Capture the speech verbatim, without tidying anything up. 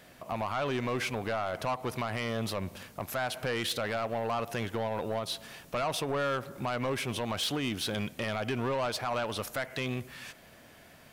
I'm a highly emotional guy. I talk with my hands. I'm, I'm fast-paced. I, got, I want a lot of things going on at once. But I also wear my emotions on my sleeves, and, and I didn't realize how that was affecting